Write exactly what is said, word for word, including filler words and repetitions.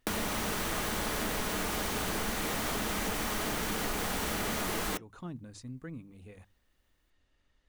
Your kindness in bringing me here.